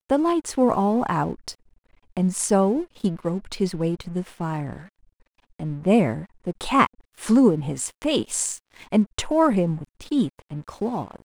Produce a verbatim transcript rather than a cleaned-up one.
The lights were all out, and so he groped his way to the fire, and there the cat flew in his face and tore him with teeth and claws.